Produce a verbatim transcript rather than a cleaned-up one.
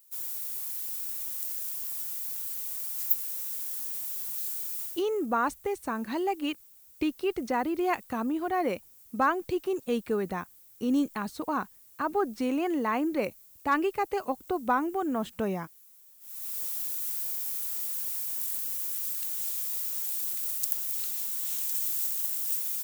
ᱤᱧ ᱵᱟᱥᱛᱮ ᱥᱟᱸᱜᱷᱟᱨ ᱞᱟᱹᱜᱤᱫ ᱴᱤᱠᱤᱴ ᱡᱟᱹᱨᱤ ᱨᱮᱭᱟᱜ ᱠᱟᱹᱢᱤᱦᱚᱨᱟ ᱨᱮ ᱵᱟᱝ ᱴᱷᱤᱠᱤᱧ ᱟᱹᱭᱠᱟᱹᱣ ᱮᱫᱟ ᱾ ᱤᱧᱤᱧ ᱟᱥᱚᱜᱼᱟ ᱟᱵᱚ ᱡᱮᱞᱮᱧ ᱞᱟᱭᱤᱱ ᱨᱮ ᱛᱟᱸᱜᱤ ᱠᱟᱛᱮ ᱚᱠᱛᱚ ᱵᱟᱝᱵᱚᱱ ᱱᱚᱥᱴᱚᱭᱟ ᱾